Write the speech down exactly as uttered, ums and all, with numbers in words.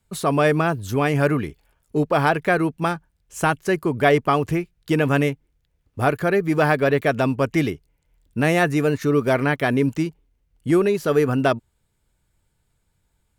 समयमा ज्वाइँहरूले उपहारका रूपमा साँच्चैको गाई पाउँथे किनभने भर्खरै विवाह गरेका दम्पतीले नयाँ जीवन सुरु गर्नाका निम्ति यो नै सबैभन्दा